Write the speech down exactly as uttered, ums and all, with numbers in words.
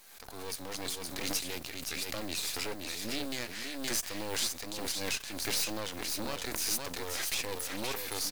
возможность разбить легкий. То есть там есть сюжетная линия, ты становишься таким, знаешь, персонажем из матрицы, с тобой общается Морфеус.